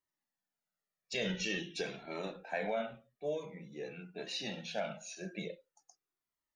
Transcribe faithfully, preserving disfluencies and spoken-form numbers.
建制整合台湾多语言的线上词典